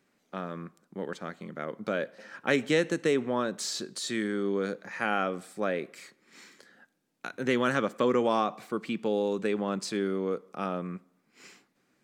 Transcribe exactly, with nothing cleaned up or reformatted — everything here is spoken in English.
um, what we're talking about. But I get that they want to have like, they want to have a photo op for people. They want to, um,